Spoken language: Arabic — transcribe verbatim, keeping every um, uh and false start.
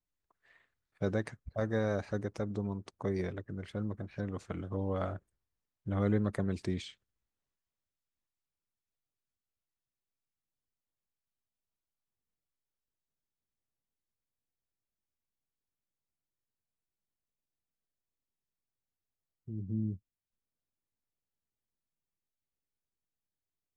فده كانت حاجة حاجة تبدو منطقية، لكن الفيلم كان حلو، فاللي هو اللي هو ليه ما كملتيش؟ مهم.